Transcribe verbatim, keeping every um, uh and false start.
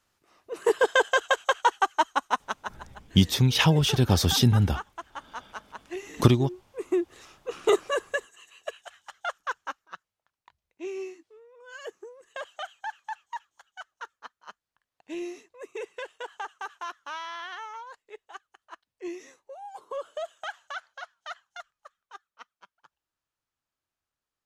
이 층 샤워실에 가서 씻는다. 그리고